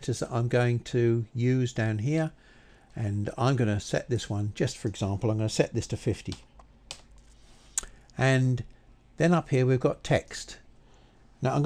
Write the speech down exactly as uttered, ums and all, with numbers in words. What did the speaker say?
that I'm going to use down here, and I'm going to set this one, just for example, I'm going to set this to fifty. And then up here we've got text. Now I'm